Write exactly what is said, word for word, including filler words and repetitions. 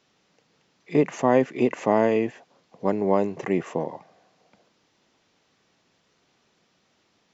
eight five eight five one one three four